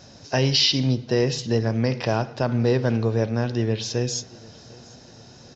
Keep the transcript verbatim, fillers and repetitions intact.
Haiximites de la Meca també van governar diverses.